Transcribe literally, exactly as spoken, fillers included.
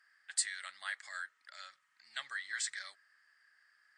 attitude on my part a number of years ago.